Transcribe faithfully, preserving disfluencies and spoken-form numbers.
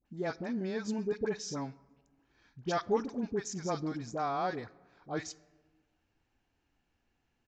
e até mesmo depressão. De acordo com pesquisadores da área, a